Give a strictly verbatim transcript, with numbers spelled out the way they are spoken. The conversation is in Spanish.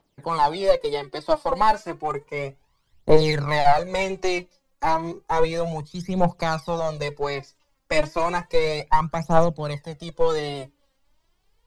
con la vida que ya empezó a formarse, porque eh, realmente han ha habido muchísimos casos donde pues personas que han pasado por este tipo de